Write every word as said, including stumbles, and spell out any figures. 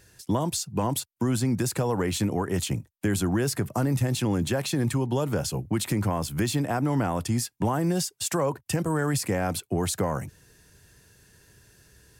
lumps, bumps, bruising, discoloration, or itching. There's a risk of unintentional injection into a blood vessel, which can cause vision abnormalities, blindness, stroke, temporary scabs, or scarring.